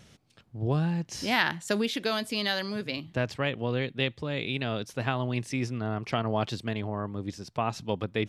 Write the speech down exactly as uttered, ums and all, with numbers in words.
What? Yeah, so we should go and see another movie. That's right. Well, they they play, you know, it's the Halloween season, and I'm trying to watch as many horror movies as possible, but they